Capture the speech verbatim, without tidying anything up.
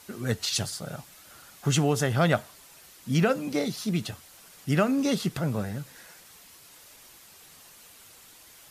외치셨어요. 구십오 세 현역. 이런 게 힙이죠. 이런 게 힙한 거예요.